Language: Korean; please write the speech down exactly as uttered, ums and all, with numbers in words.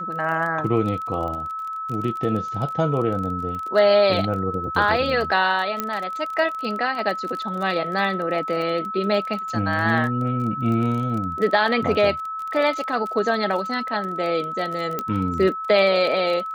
구나. 그러니까 우리 때는 진짜 핫한 노래였는데 왜 옛날 노래가 돼버리네. 아이유가 옛날에 책갈피인가 해가지고 정말 옛날 노래들 리메이크 했었잖아. 음, 음, 근데 나는 그게 맞아. 클래식하고 고전이라고 생각하는데 이제는 음, 그때의